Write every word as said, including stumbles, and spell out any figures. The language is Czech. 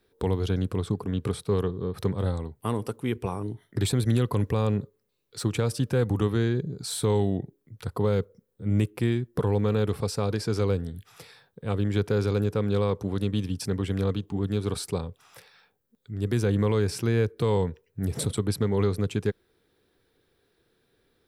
poloveřejný, polosoukromý prostor v tom areálu. Ano, takový je plán. Když jsem zmínil konplán, součástí té budovy jsou takové niky prolomené do fasády se zelení. Já vím, že té zeleně tam měla původně být víc, nebo že měla být původně vzrostlá. Mě by zajímalo, jestli je to něco, co bychom mohli označit jako